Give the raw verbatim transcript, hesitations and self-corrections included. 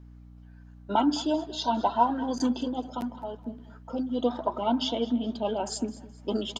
Manche scheinbar harmlosen Kinderkrankheiten können jedoch Organschäden hinterlassen, wenn nicht